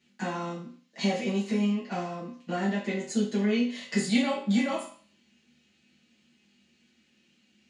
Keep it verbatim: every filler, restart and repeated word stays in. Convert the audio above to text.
um, have anything um, lined up in the two three? Because you know, you know,